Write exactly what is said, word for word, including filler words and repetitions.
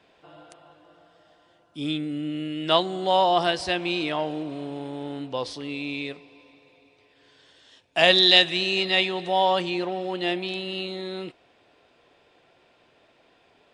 إن الله سميع بصير. الذين يظاهرون منكم